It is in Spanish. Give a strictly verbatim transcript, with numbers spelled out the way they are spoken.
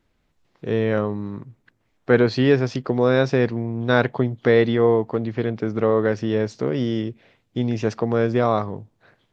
Eh, um, pero sí, es así como de hacer un narco imperio con diferentes drogas y esto, y inicias como desde abajo.